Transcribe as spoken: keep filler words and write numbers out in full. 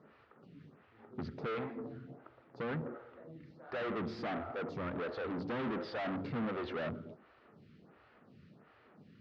He's king. Sorry? David's son. That's right. Yeah. So he's David's son, king of Israel.